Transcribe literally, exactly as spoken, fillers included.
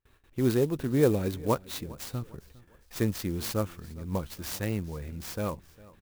He was able to realize what she had suffered, since he was suffering in much the same way himself.